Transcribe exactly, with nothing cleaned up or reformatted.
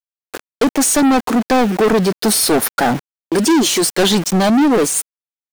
Это самая крутая в городе тусовка. Где еще, скажите на милость,